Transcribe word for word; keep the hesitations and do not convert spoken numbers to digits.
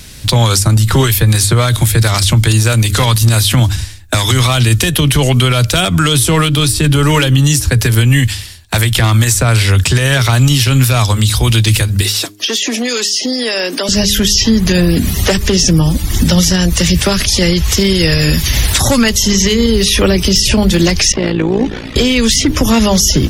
Tant syndicaux, F N S E A, Confédération Paysanne et Coordination Rurale étaient autour de la table. Sur le dossier de l'eau, la ministre était venue avec un message clair. Annie Genevard au micro de D quatre B. Je suis venue aussi euh, dans un souci de, d'apaisement, dans un territoire qui a été euh, traumatisé sur la question de l'accès à l'eau et aussi pour avancer.